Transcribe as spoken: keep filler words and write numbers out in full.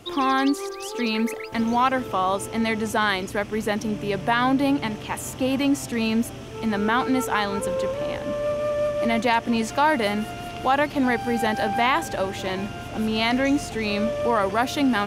ponds, streams, and waterfalls in their designs, representing the abounding and cascading streams in the mountainous islands of Japan. In a Japanese garden, water can represent a vast ocean, a meandering stream, or a rushing mountain.